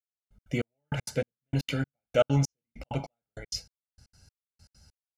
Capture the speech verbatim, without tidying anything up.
The award has been administered by Dublin City Public Libraries.